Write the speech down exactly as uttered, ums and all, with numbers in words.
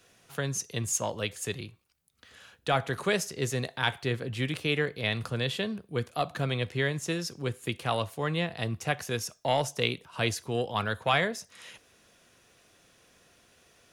conference in Salt Lake City. Doctor Quist is an active adjudicator and clinician with upcoming appearances with the California and Texas All-State High School Honor Choirs